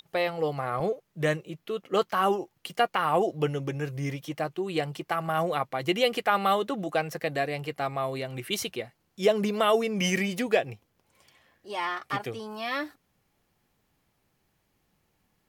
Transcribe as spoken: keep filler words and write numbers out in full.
apa yang lo mau, dan itu lo tahu, kita tahu bener-bener diri kita tuh yang kita mau apa. Jadi yang kita mau tuh bukan sekedar yang kita mau yang di fisik ya, yang dimauin diri juga nih. Ya, gitu. Artinya